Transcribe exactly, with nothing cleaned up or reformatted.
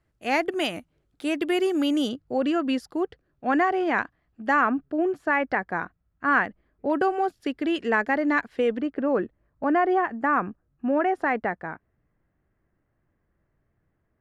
Add ᱢᱮ ᱠᱮᱰᱵᱮরি mini Oreo biscuit ᱚᱱᱟ ᱨᱮᱭᱟᱜ ᱫᱟᱢ ᱯᱩᱱ ᱥᱟᱭ ᱴᱟᱠᱟ ᱟᱨ ᱳᱰᱳᱢᱚᱥ ᱥᱤᱠᱲᱤᱡ ᱞᱟᱜᱟ ᱨᱮᱱᱟᱜ ᱯᱷᱮᱵᱨᱤᱠ ᱨᱳᱞ ᱚᱱᱟ ᱨᱮᱭᱟᱜ ᱫᱟᱢ ᱢᱚᱲᱮ ᱥᱟᱭ ᱴᱟᱠᱟ ᱾